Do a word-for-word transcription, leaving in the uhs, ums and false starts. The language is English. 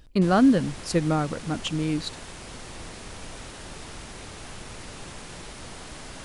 "In London," said Margaret, much amused.